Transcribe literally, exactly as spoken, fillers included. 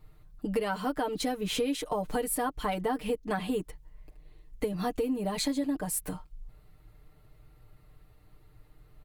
ग्राहक आमच्या विशेष ऑफरचा फायदा घेत नाहीत तेव्हा ते निराशाजनक असतं.